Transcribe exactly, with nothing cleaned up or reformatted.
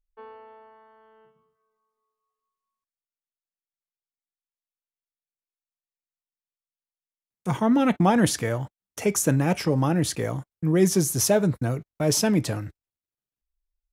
The harmonic minor scale takes the natural minor scale and raises the seventh note by a semitone.